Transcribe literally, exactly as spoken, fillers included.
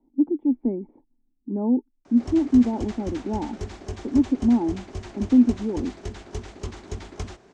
Look at your face. No, you can't do that without a glass, but look at mine, and think of yours.